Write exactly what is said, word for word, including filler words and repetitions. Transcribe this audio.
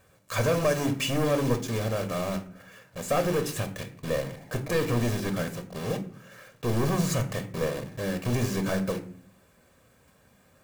가장 많이 비용하는 것 중에 하나가 사드 배치 사태. 네. 그때 경제 제재 가했었고, 또 요소수 사태. 네. 네. 경제 제재 가했던